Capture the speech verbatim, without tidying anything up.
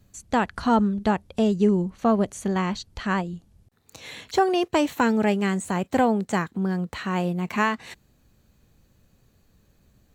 ดอท คอม ดอท เอ ยู ฟอร์เวิร์ด สแลช ไทย ช่วงนี้ไปฟังรายงานสายตรงจากเมืองไทยนะคะ